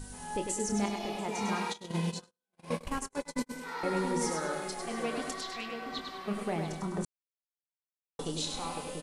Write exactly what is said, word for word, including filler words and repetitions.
Fix's method has not changed. Her passport is very reserved and ready to strangle her friend on the location.